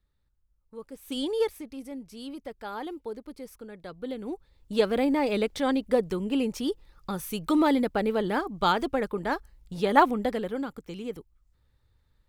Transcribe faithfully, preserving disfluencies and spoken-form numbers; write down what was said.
ఒక senior citizen జీవితకాలం పొదుపు చేసుకున్న డబ్బులను ఎవరైనా ఎలక్ట్రానిక్గా దొంగిలించి, ఆ సిగ్గుమాలిన పని వల్ల బాధపడకుండా ఎలా ఉండగలరో నాకు తెలియదు.